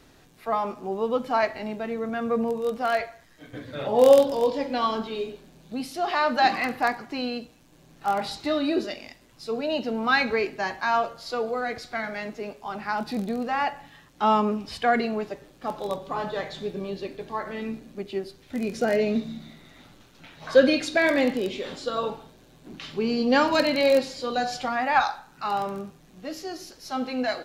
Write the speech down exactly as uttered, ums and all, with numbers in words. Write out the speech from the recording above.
from movable type. Anybody remember movable type? old, old technology. We still have that, and faculty are still using it. So we need to migrate that out. So we're experimenting on how to do that, um, starting with a couple of projects with the music department, which is pretty exciting. So the experimentation. So we know what it is, so let's try it out. Um, this is something that